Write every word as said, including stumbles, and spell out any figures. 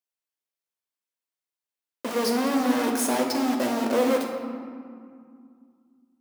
It was no more exciting than an old